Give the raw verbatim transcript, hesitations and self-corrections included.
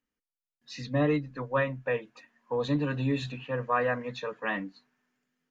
She is married to Wayne Pate, who was introduced to her via mutual friends.